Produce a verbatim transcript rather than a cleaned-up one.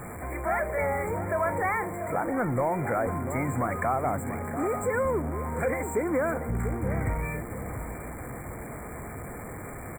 Happy birthday! So what's planned? Planning a long drive. Changed my car last week. Me too. Hey, same here.